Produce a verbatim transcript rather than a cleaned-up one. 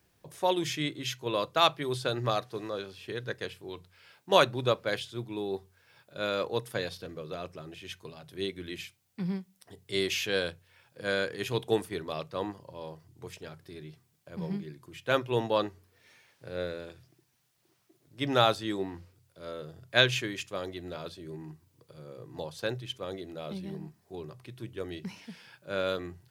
a falusi iskola, a Tápió-Szentmárton, az is érdekes volt, majd Budapest, Zugló, ott fejeztem be az általános iskolát végül is, uh-huh. és, és ott konfirmáltam a Bosnyák-téri evangélikus uh-huh. templomban. Gimnázium, Első István gimnázium, ma Szent István gimnázium, igen. holnap ki tudja mi.